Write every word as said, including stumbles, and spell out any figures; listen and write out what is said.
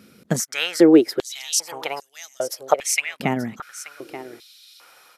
Days or weeks with I'm getting a single cataract.